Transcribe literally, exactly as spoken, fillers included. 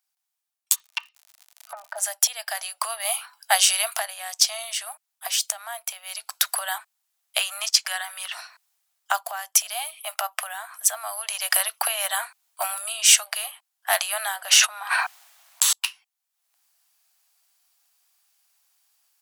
Omukazi atiire karigobe ajwaire empare ya kyenju ashutami aha ntebe erikutukura aine ekigaramiro akwatire empapura z'amahurire garikwera omu maisho ge ariyo nagashoma.